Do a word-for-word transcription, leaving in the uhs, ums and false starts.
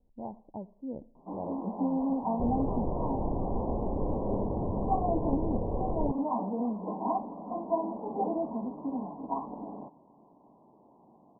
Yes, I see it.